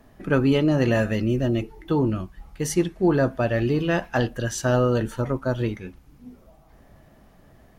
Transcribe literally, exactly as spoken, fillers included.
Proviene de la avenida Neptuno, que circula paralela al trazado del ferrocarril.